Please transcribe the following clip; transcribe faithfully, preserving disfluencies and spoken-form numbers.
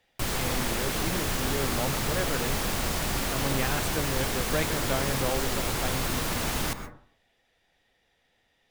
and even if it's a year, a month, whatever it is, and when you ask them, they're, they're breaking it down into all these different things.